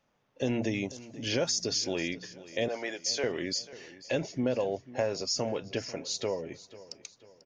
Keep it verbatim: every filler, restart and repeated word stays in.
In the "Justice League" animated series, Nth Metal has a somewhat different story.